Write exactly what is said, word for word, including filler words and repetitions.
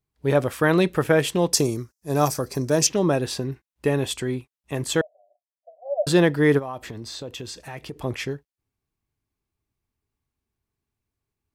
We have a friendly professional team and offer conventional medicine, dentistry, and surgery, as integrative options such as acupuncture,